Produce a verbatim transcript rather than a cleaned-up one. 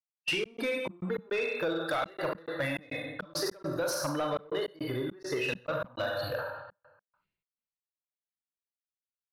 चीन के कुनमिंग में कल काले कपड़े पहने कम से कम दस हमलावरों ने एक रेलवे स्टेशन पर हमला किया।